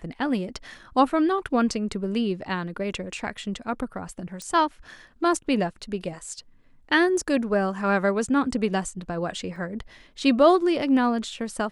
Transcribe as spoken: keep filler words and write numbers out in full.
than Eliot, or from not wanting to believe Anne a greater attraction to Uppercross than herself, must be left to be guessed. Anne's goodwill, however, was not to be lessened by what she heard. She boldly acknowledged herself